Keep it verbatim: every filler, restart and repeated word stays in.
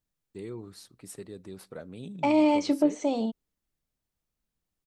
Deus, o que seria Deus pra mim e pra É, tipo você? assim,